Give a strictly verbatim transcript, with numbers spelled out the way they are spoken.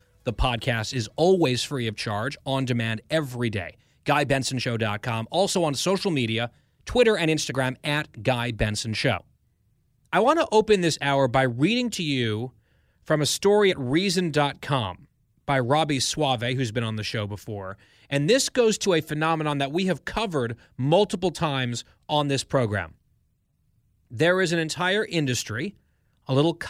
The podcast is always free of charge, on demand every day. Guy Benson Show dot com. Also on social media, Twitter and Instagram at Guy Benson Show. I want to open this hour by reading to you from a story at Reason dot com by Robbie Suave, who's been on the show before. And this goes to a phenomenon that we have covered multiple times on this program. There is an entire industry, a little